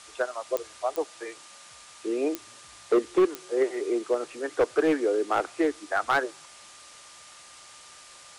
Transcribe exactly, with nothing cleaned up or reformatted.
ya no me acuerdo cuándo fue, ¿sí? el, tem, eh, el conocimiento previo de Marcet y la madre